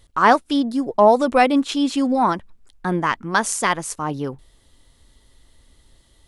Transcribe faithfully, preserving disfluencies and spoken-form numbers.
I'll feed you all the bread and cheese you want, and that must satisfy you."